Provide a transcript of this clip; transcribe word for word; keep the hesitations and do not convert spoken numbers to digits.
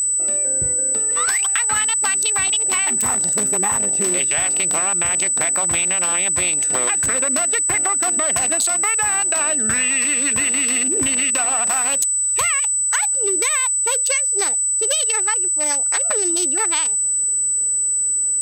I want a flashy writing pen. And trousers with some attitude. He's asking for a magic pickle, meaning I am being true. I'd say the magic pickle cause my head is sunburned and I really need a hat. Hat? I can do that. Hey, Chestnut, to get your hydrofoil, I'm gonna need your hat.